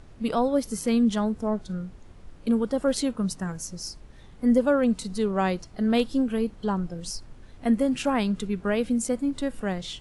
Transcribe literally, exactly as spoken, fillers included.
Be always the same John Thornton, in whatever circumstances, endeavouring to do right and making great blunders, and then trying to be brave in setting to afresh